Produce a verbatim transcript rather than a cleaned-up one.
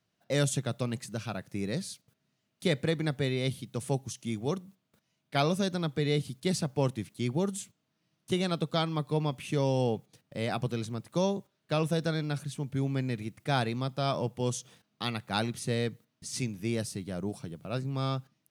έως εκατόν εξήντα χαρακτήρες και πρέπει να περιέχει το focus keyword. Καλό θα ήταν να περιέχει και supportive keywords και για να το κάνουμε ακόμα πιο ε, αποτελεσματικό, καλό θα ήταν να χρησιμοποιούμε ενεργητικά ρήματα όπως ανακάλυψε, συνδύασε για ρούχα για παράδειγμα,